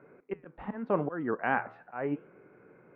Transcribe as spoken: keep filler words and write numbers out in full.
it depends on where you're at. I